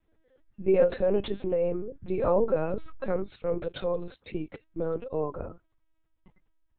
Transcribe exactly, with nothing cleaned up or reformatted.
The alternative name, the Olgas, comes from the tallest peak, Mount Olga.